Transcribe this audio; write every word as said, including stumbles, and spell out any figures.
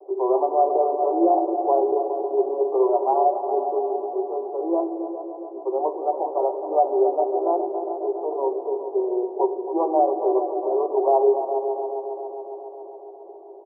El programa no hay de auditoría, el cual tiene programada ciertos de auditoría, y ponemos una comparativa a nivel nacional, esto nos este, posiciona entre los primeros lugares